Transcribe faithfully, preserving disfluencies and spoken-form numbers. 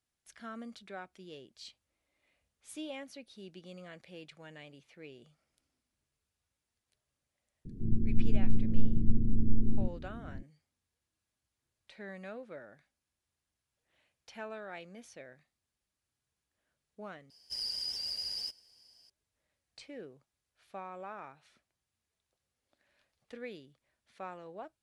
It's common to drop the H. See answer key beginning on page one ninety-three. Repeat after me. Hold on. Turn over. Tell her I miss her. One. Two. Fall off. Three. Follow up